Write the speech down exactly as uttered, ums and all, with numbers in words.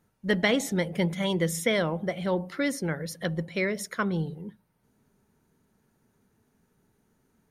The basement contained a cell that held prisoners of the Paris Commune.